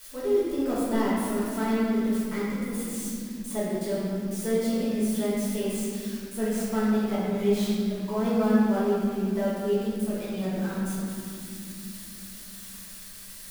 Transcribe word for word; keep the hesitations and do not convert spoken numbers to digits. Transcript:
What do you think of that for a fine bit of antithesis? Said the German, searching in his friend's face for responding admiration, but going on volubly without waiting for any other answer.